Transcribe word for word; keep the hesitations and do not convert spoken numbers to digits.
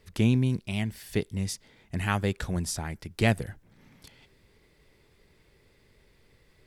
gaming and fitness and how they coincide together.